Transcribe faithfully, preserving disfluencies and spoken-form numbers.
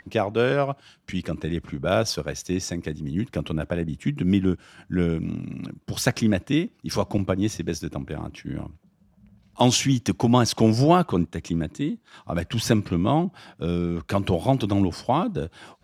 quart d'heure, puis quand elle est plus basse, rester cinq à dix minutes quand on n'a pas l'habitude. Mais le, le, pour s'acclimater, il faut accompagner ces baisses de température. Ensuite, comment est-ce qu'on voit qu'on est acclimaté ? Ah ben, tout simplement, euh, quand on rentre dans l'eau froide,